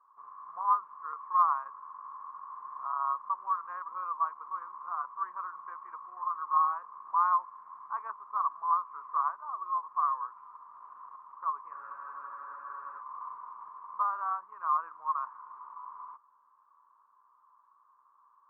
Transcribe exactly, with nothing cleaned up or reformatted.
monstrous ride. Uh, somewhere in the neighborhood of like between uh, three hundred fifty to four hundred ride, miles. I guess it's not a monstrous ride. Oh, look at all the fireworks. Probably can't. But, uh, you know, I didn't want to